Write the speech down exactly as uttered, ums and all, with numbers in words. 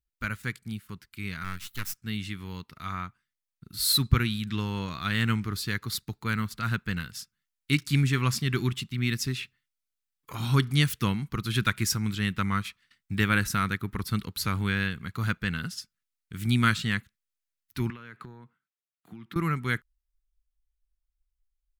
perfektní fotky a šťastný život a super jídlo a jenom prostě jako spokojenost a happiness. I tím, že vlastně do určitý míry jsi hodně v tom, protože taky samozřejmě tam máš devadesát jako procent obsahuje jako happiness. Vnímáš nějak tuhle jako kulturu nebo jak